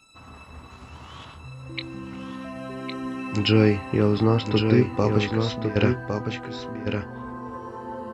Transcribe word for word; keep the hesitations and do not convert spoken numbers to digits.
Джой, я узнал, что Джой, ты папочка Сбера. Папочка Сбера.